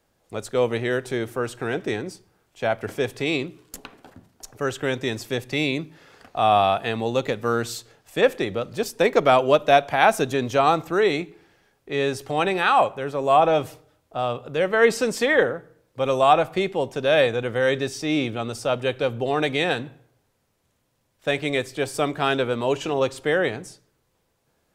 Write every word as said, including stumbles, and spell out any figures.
Let's go over here to First Corinthians chapter fifteen. First Corinthians fifteen, uh, and we'll look at verse fifty. But just think about what that passage in John three is pointing out. There's a lot of, uh, they're very sincere, but a lot of people today that are very deceived on the subject of born again, thinking it's just some kind of emotional experience.